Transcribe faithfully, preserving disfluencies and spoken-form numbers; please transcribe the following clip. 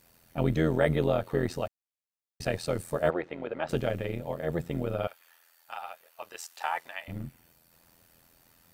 And we do regular query selection. We say, so for everything with a message I D or everything with a uh, of this tag name,